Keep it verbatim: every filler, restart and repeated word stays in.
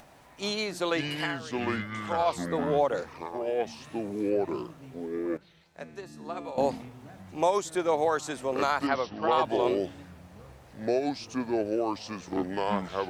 easily, easily cross the water. Cross the water. At this level, most of the horses will not have a problem. Level, most of the horses will not have